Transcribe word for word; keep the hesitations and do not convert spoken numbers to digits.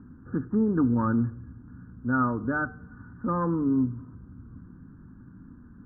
fifteen to one. Now that's some